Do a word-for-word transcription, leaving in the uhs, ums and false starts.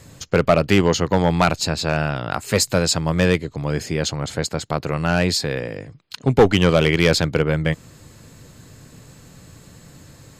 os preparativos ou como marchas a, a festa de San Mamede, que, como dicía, son as festas patronais, e un pouquiño de alegría sempre ben ben.